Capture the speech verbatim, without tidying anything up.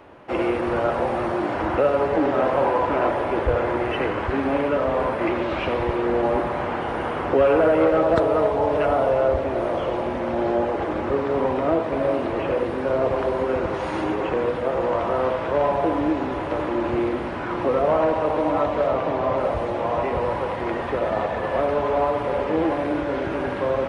والذين كفروا بآياتنا صم وبكم ظلمات من يشاء الله ومن يشاء على صراط مستقيم قل أرأيتكم أتاكم عذاب الله وقد جاءكم غير الله تدعون من دون الله